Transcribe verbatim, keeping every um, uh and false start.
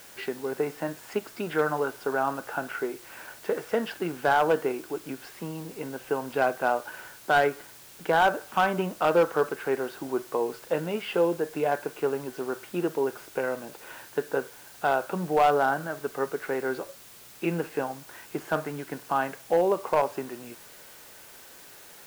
where they sent sixty journalists around the country to essentially validate what you've seen in the film Jagal by gather, finding other perpetrators who would boast. And they showed that the act of killing is a repeatable experiment, that the uh, pembualan of the perpetrators in the film is something you can find all across Indonesia.